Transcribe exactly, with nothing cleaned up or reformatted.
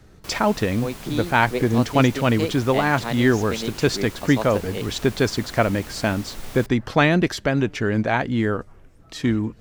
touting the fact that in twenty twenty, which is the last year where statistics pre-COVID, where statistics kind of make sense, that the planned expenditure in that year to